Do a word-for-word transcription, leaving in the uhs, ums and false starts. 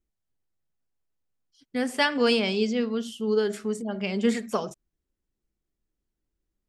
那《三国演义》这部书的出现，感觉就是早期